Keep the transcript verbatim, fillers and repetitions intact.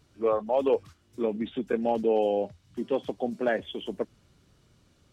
in modo l'ho vissuta in modo piuttosto complesso, soprattutto